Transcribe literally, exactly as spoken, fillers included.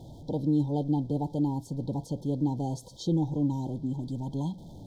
prvního ledna devatenáct set dvacet jedna vést činohru Národního divadla.